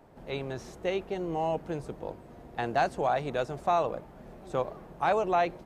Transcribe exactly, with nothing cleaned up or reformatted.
a mistaken moral principle, and that's why he doesn't follow it. So I would like